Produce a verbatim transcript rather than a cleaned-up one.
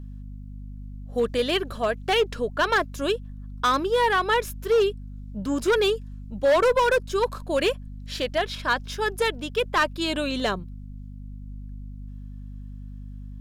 হোটেলের ঘরটায় ঢোকা মাত্রই আমি আর আমার স্ত্রী দুজনেই বড় বড় চোখ করে সেটার সাজসজ্জার দিকে তাকিয়ে রইলাম।